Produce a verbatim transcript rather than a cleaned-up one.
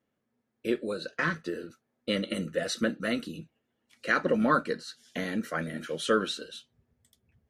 It was active in investment banking, capital markets, and financial services.